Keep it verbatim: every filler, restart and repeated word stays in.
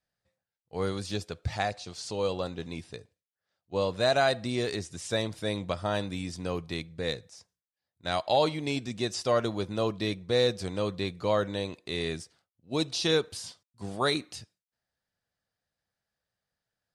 or it was just a patch of soil underneath it. Well, that idea is the same thing behind these no-dig beds. Now, all you need to get started with no-dig beds or no-dig gardening is wood chips, great